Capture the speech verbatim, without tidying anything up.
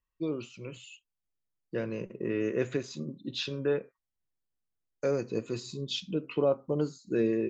görürsünüz. Yani e, Efes'in içinde evet Efes'in içinde tur atmanız e,